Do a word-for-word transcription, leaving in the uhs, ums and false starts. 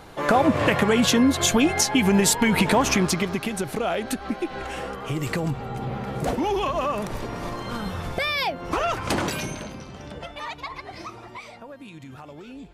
Come, decorations, sweets, even this spooky costume to give the kids a fright. Here they come. Boo! However you do Halloween,